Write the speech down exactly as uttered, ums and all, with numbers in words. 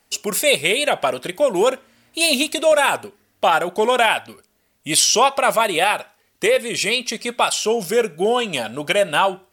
por Ferreira para o tricolor e Henrique Dourado para o colorado. E só para variar, teve gente que passou vergonha no Grenal